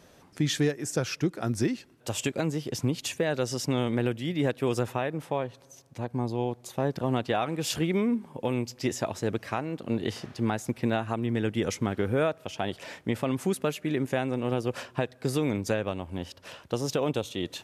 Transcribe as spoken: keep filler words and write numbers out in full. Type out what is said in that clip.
Wie schwer ist das Stück an sich? Das Stück an sich ist nicht schwer. Das ist eine Melodie, die hat Josef Haydn vor, ich sag mal so zweihundert, dreihundert Jahren geschrieben. Und die ist ja auch sehr bekannt. Und ich, die meisten Kinder haben die Melodie auch schon mal gehört. Wahrscheinlich mir von einem Fußballspiel im Fernsehen oder so. Halt gesungen, selber noch nicht. Das ist der Unterschied.